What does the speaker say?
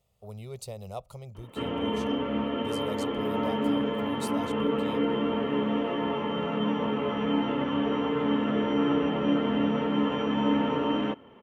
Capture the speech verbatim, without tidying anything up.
when you attend an upcoming boot camp workshop. Visit exitplanning.com forward slash boot camp.